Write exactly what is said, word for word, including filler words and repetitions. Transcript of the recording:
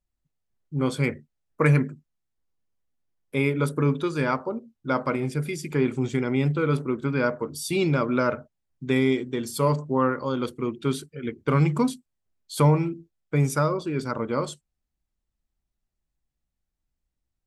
No sé, por ejemplo, eh, los productos de Apple, la apariencia física y el funcionamiento de los productos de Apple, sin hablar de, del software o de los productos electrónicos, son pensados y desarrollados